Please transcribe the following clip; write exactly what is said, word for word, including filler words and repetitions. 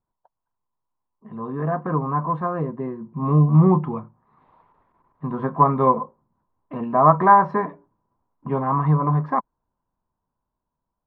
El odio era, pero una cosa de, de mu- mutua. Entonces, cuando él daba clase, yo nada más iba a los exámenes.